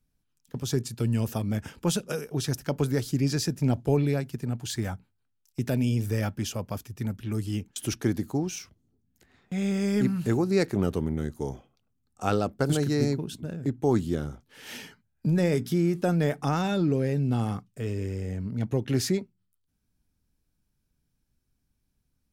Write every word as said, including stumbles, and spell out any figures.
Κάπως έτσι το νιώθαμε. Πώς, ε, ουσιαστικά πώς διαχειρίζεσαι την απώλεια και την απουσία. Ήταν η ιδέα πίσω από αυτή την επιλογή. Στους κριτικούς, ε, εγώ διέκρινα το μινωικό, αλλά πέρναγε ναι. υπόγεια. Ναι, εκεί ήταν άλλο ένα, ε, μια πρόκληση.